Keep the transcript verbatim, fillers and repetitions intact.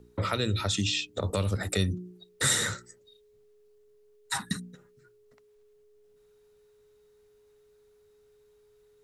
محل الحشيش لو تعرف الحكايه دي.